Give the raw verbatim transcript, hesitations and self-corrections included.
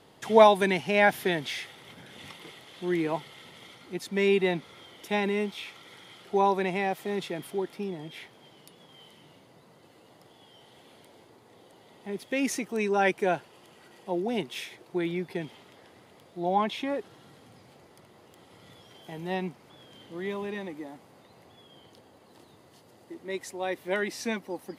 twelve and a half inch reel. It's made in ten inch, twelve and a half inch, and fourteen inch. And it's basically like a, a winch where you can launch it and then reel it in again. It makes life very simple for